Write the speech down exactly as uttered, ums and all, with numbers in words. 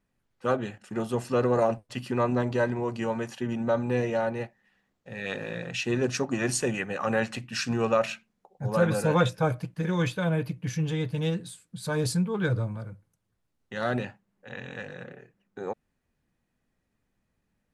Tabii filozofları var. Antik Yunan'dan gelme o geometri bilmem ne yani e, şeyleri çok ileri seviye. Yani analitik düşünüyorlar E, tabii olayları. savaş taktikleri o işte analitik düşünce yeteneği sayesinde oluyor adamların. Yani e,